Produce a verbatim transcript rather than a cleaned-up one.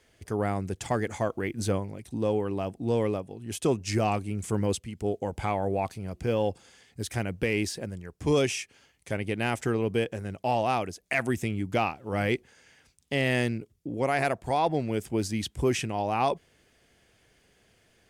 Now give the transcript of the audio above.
like around the target heart rate zone, like lower level, lower level. You're still jogging for most people, or power walking uphill is kind of base, and then your push, kind of getting after it a little bit, and then all out is everything you got, right? And what I had a problem with was these push and all out.